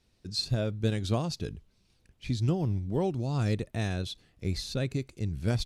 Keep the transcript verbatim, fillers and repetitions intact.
have been exhausted. She's known worldwide as a psychic investigator.